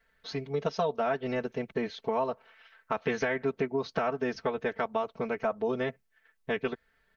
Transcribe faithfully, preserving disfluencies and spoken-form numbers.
Sinto muita saudade, né, do tempo da escola. Apesar de eu ter gostado da escola ter acabado quando acabou, né? É aquilo